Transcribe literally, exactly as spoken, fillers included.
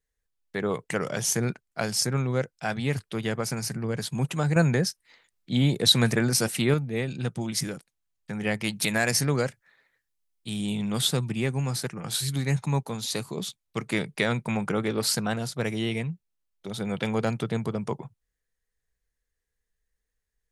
Pero claro, al ser, al ser un lugar abierto ya pasan a ser lugares mucho más grandes y eso me trae el desafío de la publicidad. Tendría que llenar ese lugar y no sabría cómo hacerlo. No sé si tú tienes como consejos, porque quedan como creo que dos semanas para que lleguen, entonces no tengo tanto tiempo tampoco.